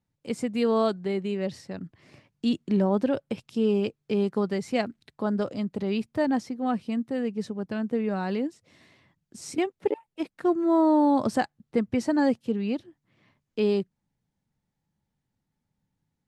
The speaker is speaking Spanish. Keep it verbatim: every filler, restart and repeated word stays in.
ese tipo de diversión. Y lo otro es que, eh, como te decía, cuando entrevistan así como a gente de que supuestamente vio aliens, siempre es como, o sea, te empiezan a describir eh,